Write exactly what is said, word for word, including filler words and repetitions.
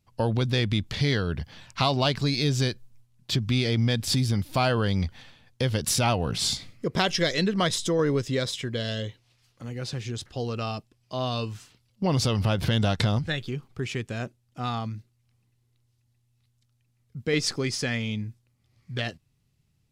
or would they be paired? How likely is it to be a mid-season firing if it sours? Yo, Patrick, I ended my story with yesterday, and I guess I should just pull it up, of ten seventy-five fan dot com. Thank you. Appreciate that. Um, basically saying that